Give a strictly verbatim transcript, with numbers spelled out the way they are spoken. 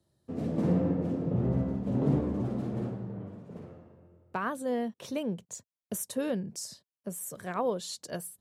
Basel klingt, es tönt, es rauscht, es